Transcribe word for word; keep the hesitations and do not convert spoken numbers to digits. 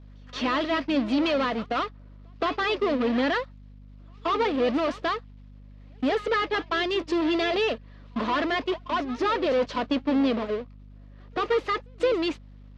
ख्याल राख्ने जिम्मेवारी त तपाईको होइन र? अब हेर्नुहोस् त, यसबाट पानी चुहिनाले घरमाथि अझ धेरै क्षति पुग्ने भयो। तपाई साच्चै